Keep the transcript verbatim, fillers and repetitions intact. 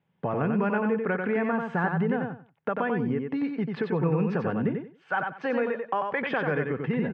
पलङ बनाउने प्रक्रियामा साथ दिन तपाई यति इच्छुक हुनुहुन्छ भन्ने साच्चै मैले अपेक्षा गरेको थिइनँ।